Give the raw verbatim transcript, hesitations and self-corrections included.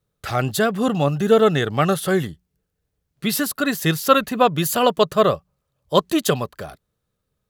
ଥାଞ୍ଜାଭୁର ମନ୍ଦିରର ନିର୍ମାଣ ଶୈଳୀ, ବିଶେଷ କରି ଶୀର୍ଷରେ ଥିବା ବିଶାଳ ପଥର, ଅତି ଚମତ୍କାର।